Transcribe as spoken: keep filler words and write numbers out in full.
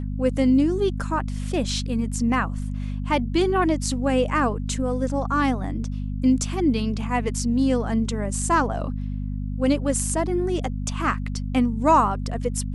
with a newly caught fish in its mouth, had been on its way out to a little island, intending to have its meal under a sallow, when it was suddenly attacked and robbed of its